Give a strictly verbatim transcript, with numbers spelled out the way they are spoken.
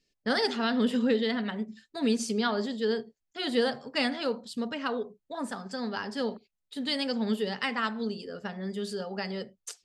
然后那个台湾同学我也觉得还蛮莫名其妙的，就觉得他就觉得我感觉他有什么被害妄想症吧，就就对那个同学爱答不理的，反正就是我感觉